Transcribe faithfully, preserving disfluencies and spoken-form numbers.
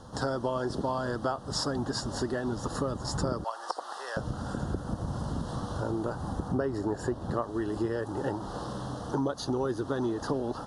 turbines by about the same distance again as the furthest turbine is from here. And uh, amazing to think you can't really hear any, any, much noise of any at all.